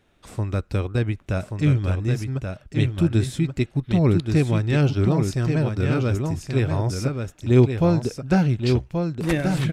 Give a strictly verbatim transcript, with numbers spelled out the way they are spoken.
fondateur d'Habitat et Humanisme, mais tout de suite écoutons le témoignage de l'ancien maire de Lavastis-Clérance, Léopold Dariccio.